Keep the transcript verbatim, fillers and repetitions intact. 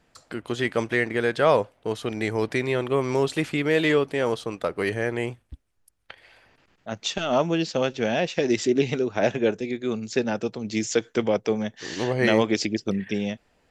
क- कुछ ही कंप्लेंट के लिए जाओ तो वो सुननी होती नहीं है उनको, मोस्टली फीमेल ही होती हैं, वो सुनता कोई है नहीं। अच्छा, अब मुझे समझ में आया, शायद इसीलिए ये लोग हायर करते, क्योंकि उनसे ना तो तुम जीत सकते हो बातों में, ना वही। वो किसी की सुनती हैं।